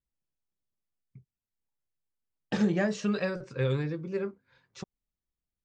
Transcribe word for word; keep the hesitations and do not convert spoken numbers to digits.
Yani şunu evet e, önerebilirim.